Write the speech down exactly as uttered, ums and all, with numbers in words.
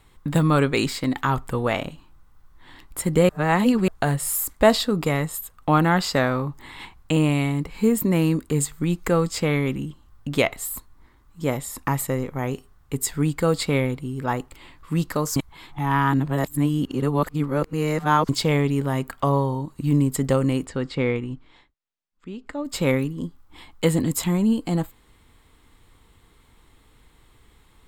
the motivation out the way. Today, we have a special guest on our show, and his name is Rico Charity. Yes, yes, I said it right. It's Rico Charity, like Rico. And charity, like, oh, you need to donate to a charity. Rico Charity is an attorney and a